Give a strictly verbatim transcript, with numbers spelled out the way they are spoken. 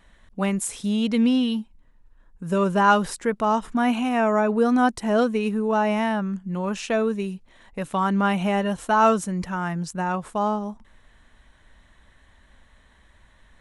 Whence heed me. Though thou strip off my hair, I will not tell thee who I am, nor show thee, if on my head a thousand times thou fall.